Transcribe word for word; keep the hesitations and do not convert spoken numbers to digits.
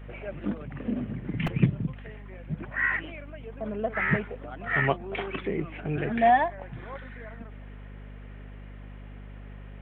நல்ல சன்லைட். ஆமா சன்லைட்.